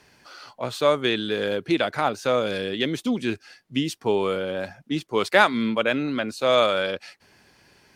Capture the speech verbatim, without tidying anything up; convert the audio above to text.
Og så vil øh, Peter og Karl så øh, hjemme i studiet vise på, øh, vise på skærmen, hvordan man så øh,